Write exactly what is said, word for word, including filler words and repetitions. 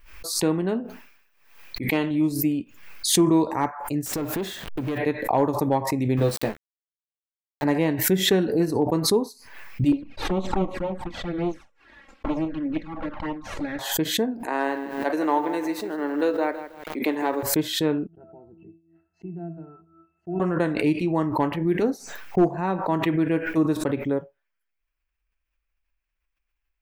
terminal, you can use the sudo apt install fish to get it out of the box in the Windows ten. And again, Fish Shell is open source. The source code for Fish Shell is present in github dot com slash fish shell, and that is an organization, and under that you can have a Fish Shell repository. See that the four hundred eighty-one contributors who have contributed to this particular